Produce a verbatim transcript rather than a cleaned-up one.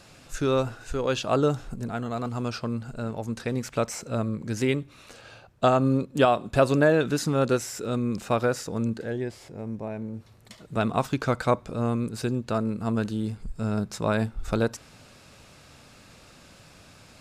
für, für euch alle. Den einen oder anderen haben wir schon äh, auf dem Trainingsplatz ähm, gesehen. Ähm, ja, personell wissen wir, dass ähm, Fares und Elias ähm, beim, beim Afrika Cup ähm, sind. Dann haben wir die äh, zwei Verletzten.